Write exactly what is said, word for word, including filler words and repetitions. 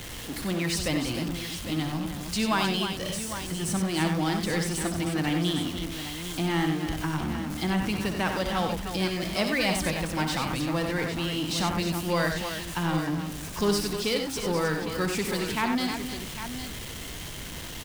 when you're spending, you know, do I need this? Is this something I want, or is this something that I need? And um, and I think that that would help in every aspect of my shopping, whether it be shopping for um, clothes for the kids or grocery for the cabinet.